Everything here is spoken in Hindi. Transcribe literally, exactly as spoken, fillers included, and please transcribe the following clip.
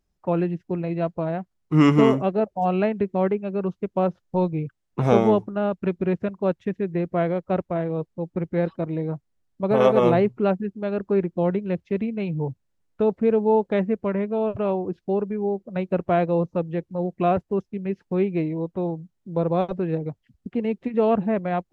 कॉलेज स्कूल नहीं जा पाया, हम्म तो हम्म। अगर ऑनलाइन रिकॉर्डिंग अगर उसके पास होगी तो वो हाँ अपना प्रिपरेशन को अच्छे से दे पाएगा, कर पाएगा, उसको प्रिपेयर कर लेगा। मगर हाँ अगर हाँ। लाइव क्लासेस में अगर कोई रिकॉर्डिंग लेक्चर ही नहीं हो तो फिर वो कैसे पढ़ेगा, और स्कोर भी वो नहीं कर पाएगा उस सब्जेक्ट में, वो क्लास तो उसकी मिस हो ही गई, वो तो बर्बाद हो जाएगा। लेकिन एक चीज़ और है, मैं आपको